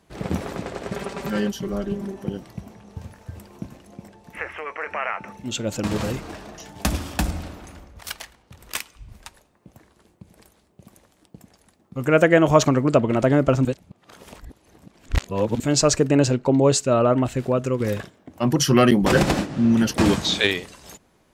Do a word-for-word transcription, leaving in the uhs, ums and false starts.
Hay un solar y un grupo ya. Sensore preparato. No sé qué hacer por ahí. ¿Por qué el ataque no juegas con recluta? Porque el ataque me parece un pe... O confensas que tienes el combo este, la alarma C cuatro que... Van por Solarium, ¿vale? Un escudo. Sí.